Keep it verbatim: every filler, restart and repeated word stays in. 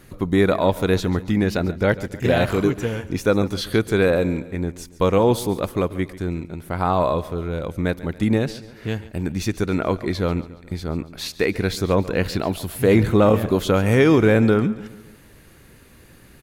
Proberen Alvarez en Martinez aan de darten te krijgen. Ja, goed, die staan dan te schutteren. En in het Parool stond afgelopen weekend een, een verhaal over, uh, over Matt Martinez. Ja. En die zitten dan ook in zo'n, in zo'n steakrestaurant ergens in Amstelveen, geloof ja. ik, of zo. Heel random.